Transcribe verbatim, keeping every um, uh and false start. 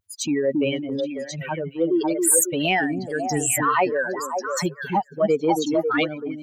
to your advantage and how to really expand your desires to get what it is you finally